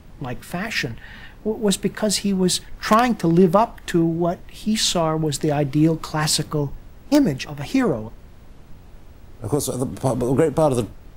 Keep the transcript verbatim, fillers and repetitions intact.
like fashion was because he was trying to live up to what he saw was the ideal classical image of a hero. Of course, the, a great part of the